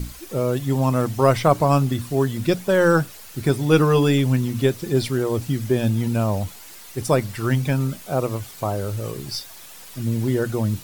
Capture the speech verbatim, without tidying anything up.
uh, you want to brush up on before you get there, because literally when you get to Israel, if you've been, you know, it's like drinking out of a fire hose. I mean, we are going